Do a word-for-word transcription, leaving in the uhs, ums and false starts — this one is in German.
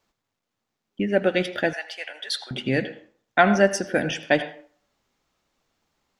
Dieser Bericht präsentiert und diskutiert Ansätze für entsprechende